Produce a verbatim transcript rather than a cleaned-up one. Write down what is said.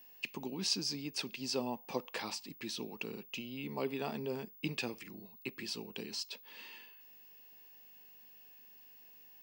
Ich begrüße Sie zu dieser Podcast-Episode, die mal wieder eine Interview-Episode ist.